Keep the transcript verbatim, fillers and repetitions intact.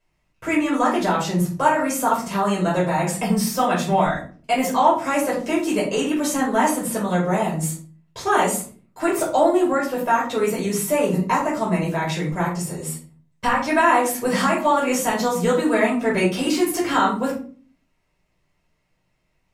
premium luggage options, buttery soft Italian leather bags, and so much more. And it's all priced at fifty to eighty percent less than similar brands. Plus, Quince only works with factories that use safe and ethical manufacturing practices. Pack your bags with high-quality essentials you'll be wearing for vacations to come with